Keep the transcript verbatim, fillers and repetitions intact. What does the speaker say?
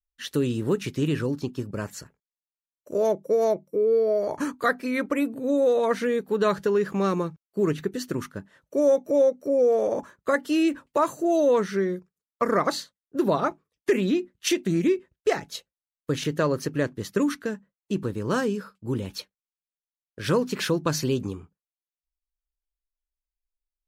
что и его четыре желтеньких братца. «Ко-ко-ко! Какие пригожие!» — кудахтала их мама, курочка-пеструшка. «Ко-ко-ко! Какие похожие! Раз, два, три, четыре, пять!» — посчитала цыплят-пеструшка и повела их гулять. Желтик шел последним.